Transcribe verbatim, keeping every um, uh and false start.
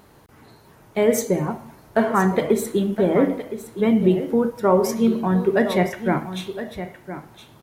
Elsewhere, a hunter is impaled when Bigfoot throws him onto a checked branch.